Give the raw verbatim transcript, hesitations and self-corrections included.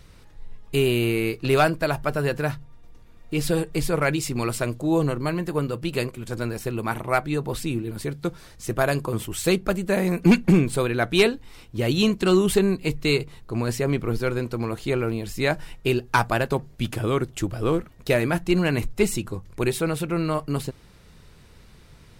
eh, levanta las patas de atrás. Eso es, eso es rarísimo. Los zancudos normalmente cuando pican, que lo tratan de hacer lo más rápido posible, ¿no es cierto?, se paran con sus seis patitas en, sobre la piel, y ahí introducen, este, como decía mi profesor de entomología en la universidad, el aparato picador chupador, que además tiene un anestésico. Por eso nosotros no, no se...